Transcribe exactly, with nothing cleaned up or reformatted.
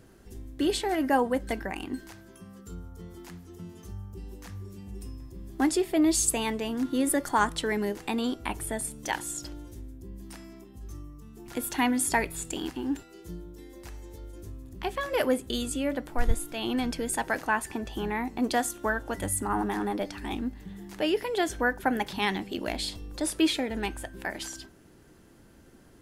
Be sure to go with the grain. Once you finish sanding, use a cloth to remove any excess dust. It's time to start staining. I found it was easier to pour the stain into a separate glass container and just work with a small amount at a time, but you can just work from the can if you wish. Just be sure to mix it first.